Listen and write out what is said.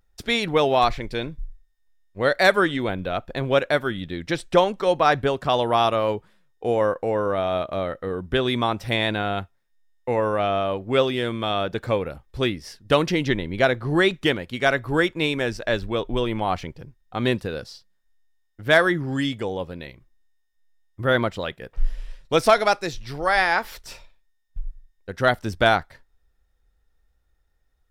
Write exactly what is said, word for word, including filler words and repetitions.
Speed, Will Washington, wherever you end up and whatever you do. Just don't go by Bill Colorado or or uh, or, or Billy Montana or uh, William uh, Dakota. Please, don't change your name. You got a great gimmick. You got a great name as, as Will, William Washington. I'm into this. Very regal of a name. Very much like it. Let's talk about this draft. The draft is back.